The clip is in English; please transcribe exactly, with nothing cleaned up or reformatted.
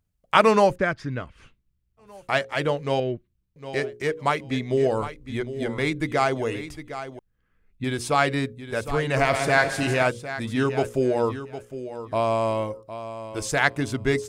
I don't know if that's enough. I, I don't know. It, it might be more. You, you made the guy wait. You decided that three and a half sacks he had the year before. Uh, the sack is a big